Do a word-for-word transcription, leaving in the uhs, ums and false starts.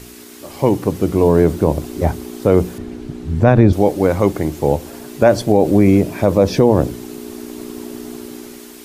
the hope of the glory of God. Yeah. So that is what we're hoping for. That's what we have assurance.